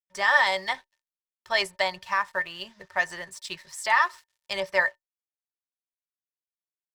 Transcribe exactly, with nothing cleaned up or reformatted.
Dunn plays Ben Cafferty, the president's chief of staff. And if they're